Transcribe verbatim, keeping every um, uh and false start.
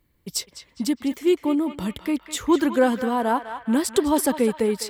अछि जे पृथ्वी कोनो भटकैत क्षुद्र ग्रह द्वारा नष्ट भऽ सकैत अछि।